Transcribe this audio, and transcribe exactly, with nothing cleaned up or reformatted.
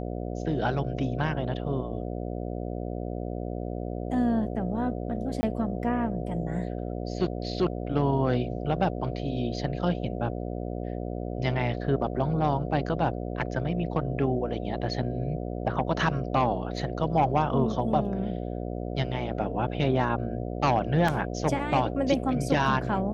สื่ออารมณ์ดีมากเลยนะเธอเออแต่ว่ามันก็ใช้ความกล้าเหมือนกันนะสุดๆเลยแล้วแบบบางทีฉันก็เห็นแบบยังไงคือแบบร้องๆไปก็แบบอาจจะไม่มีคนดูอะไรเงี้ยแต่ฉันแต่เขาก็ทำต่อฉันก็มองว่าเออือเขาแบบมยังไงอะแบบว่าพยายามต่อเนื่องอะส่งใช่ต่อมันเป็นความจิตวิญญาณ สุขของเขา